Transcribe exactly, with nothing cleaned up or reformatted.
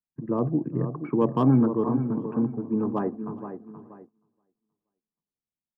Bladł jak przyłapany na gorącym uczynku winowajca.